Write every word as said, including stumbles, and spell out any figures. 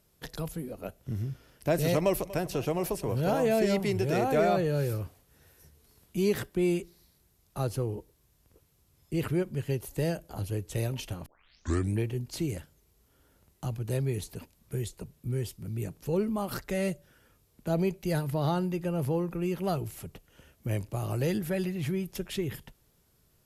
führen. Mhm. Das haben Sie schon mal, schon, schon mal versucht? Ja, ja, ja. Ja, ja, ja, ja, ja. Ich bin, also, ich würde mich jetzt der, also jetzt ernsthaft, nicht entziehen. Aber dann müsste, müsste, müsste man mir die Vollmacht geben, damit die Verhandlungen erfolgreich laufen. Wir haben Parallelfälle in der Schweizer Geschichte.